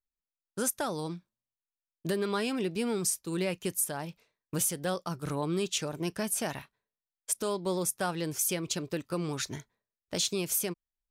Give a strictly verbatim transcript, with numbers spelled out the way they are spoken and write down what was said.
За столом, да на моем любимом стуле Аки-царь, восседал огромный черный котяра. Стол был уставлен всем, чем только можно. Точнее, всем,